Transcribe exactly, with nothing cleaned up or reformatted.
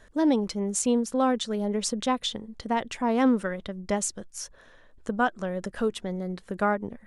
Leamington seems largely under subjection to that triumvirate of despots, the butler, the coachman, and the gardener.